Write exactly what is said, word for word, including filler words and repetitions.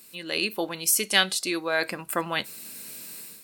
you leave or when you sit down to do your work and from when